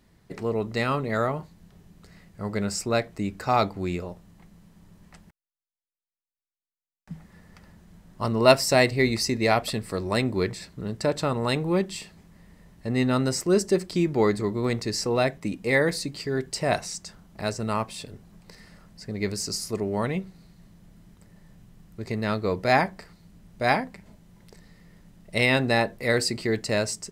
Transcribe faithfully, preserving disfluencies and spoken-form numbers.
A little down arrow, and we're going to select the cog wheel. On the left side here you see the option for language. I'm going to touch on language, and then on this list of keyboards we're going to select the Air Secure Test as an option. It's going to give us this little warning. We can now go back, back, and that Air Secure Test